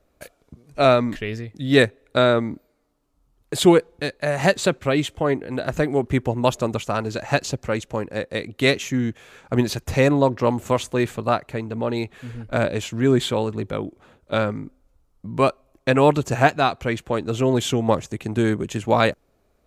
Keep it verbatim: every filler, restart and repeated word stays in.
Um, Crazy. Yeah. Um, so it, it, it hits a price point, and I think what people must understand is it hits a price point. It, it gets you, I mean, it's a ten lug drum, firstly, for that kind of money. Mm-hmm. Uh, it's really solidly built. Um, but in order to hit that price point, there's only so much they can do, which is why